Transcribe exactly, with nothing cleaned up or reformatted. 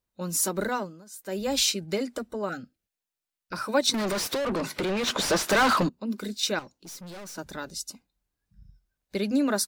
Он собрал настоящий дельтаплан. Охваченный восторгом вперемешку со страхом, он кричал и смеялся от радости. Перед ним раскрылся